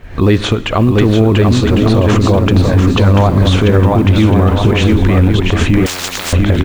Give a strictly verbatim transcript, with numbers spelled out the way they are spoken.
lead such untoward incidents are forgotten in the general atmosphere of good humour which the pianist diffused.